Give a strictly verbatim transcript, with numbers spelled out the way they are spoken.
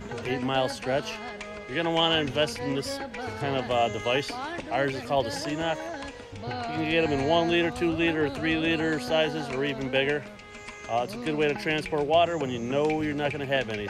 eight mile stretch. You're going to want to invest in this kind of uh, device. Ours is called a C N O C. You can get them in one liter, two liter, or three liter sizes, or even bigger. Uh, it's a good way to transport water when you know you're not going to have any.